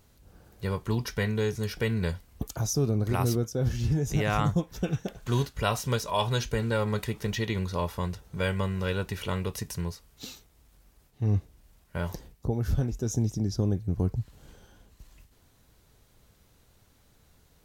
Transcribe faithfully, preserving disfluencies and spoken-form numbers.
Ja, aber Blutspende ist eine Spende. Achso, dann reden Plas- wir über zwei verschiedene Sachen. Ja, Blutplasma ist auch eine Spende, aber man kriegt Entschädigungsaufwand, weil man relativ lang dort sitzen muss. Hm. Ja. Komisch fand ich, dass sie nicht in die Sonne gehen wollten.